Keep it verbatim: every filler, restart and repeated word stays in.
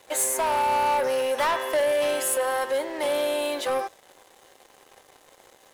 Sorry, that face of an angel.